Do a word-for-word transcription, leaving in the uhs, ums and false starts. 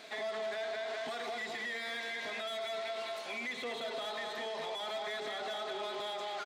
पर इसलिए पंद्रह अगस्त उन्नीस सौ सैतालीस को हमारा देश आजाद हुआ था।